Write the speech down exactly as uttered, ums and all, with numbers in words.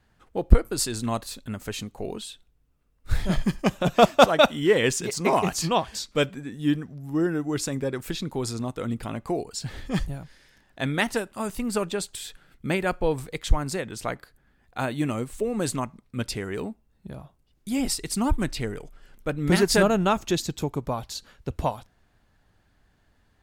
Well, purpose is not an efficient cause. Yeah. It's like, yes, it's not. It's not. But you, we're, we're saying that efficient cause is not the only kind of cause. Yeah. And matter, oh, things are just made up of X, Y, and Z. It's like, uh, you know, form is not material. Yeah. Yes, it's not material. But because matter, it's not enough just to talk about the part.